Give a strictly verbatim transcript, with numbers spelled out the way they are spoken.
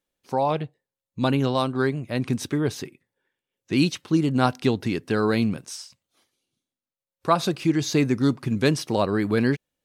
fraud, money laundering, and conspiracy. They each pleaded not guilty at their arraignments. Prosecutors say the group convinced lottery winners